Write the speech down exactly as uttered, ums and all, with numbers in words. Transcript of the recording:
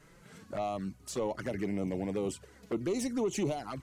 Um, so I got to get another one of those. But basically what you have